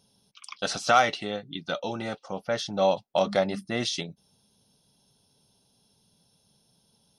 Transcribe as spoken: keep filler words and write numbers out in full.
The Society is the only professional organization